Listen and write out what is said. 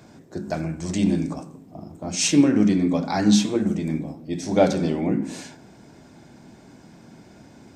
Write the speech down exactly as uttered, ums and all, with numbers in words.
그 땅을 누리는 것, 그러니까 쉼을 누리는 것, 안식을 누리는 것, 이 두 가지 내용을